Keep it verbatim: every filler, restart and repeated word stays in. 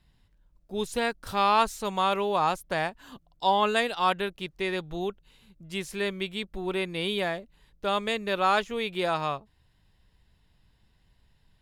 कुसै खास समारोह् आस्तै ऑनलाइन आर्डर कीते दे बूट जिसलै मिगी पूरे नेईं आए तां में निराश होई गेआ हा।